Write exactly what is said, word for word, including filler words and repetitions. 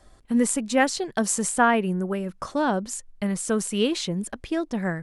and the suggestion of society in the way of clubs and associations appealed to her.